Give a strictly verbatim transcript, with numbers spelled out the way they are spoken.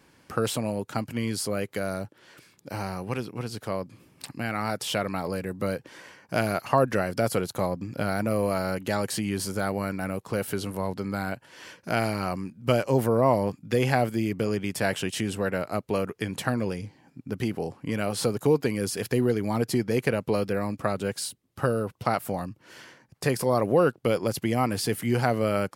personal companies like uh, uh, what is what is it called? Man, I'll have to shout them out later. But uh, Hard Drive, that's what it's called. Uh, I know uh, Galaxy uses that one. I know Cliff is involved in that. Um, but overall, they have the ability to actually choose where to upload internally the people. You know, so the cool thing is, if they really wanted to, they could upload their own projects per platform. Takes a lot of work, but let's be honest, if you have a